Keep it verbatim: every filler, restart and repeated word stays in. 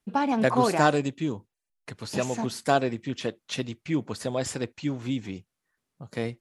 Impari ancora. Da gustare di più, che possiamo esatto. gustare di più, c'è, c'è di più, possiamo essere più vivi, ok?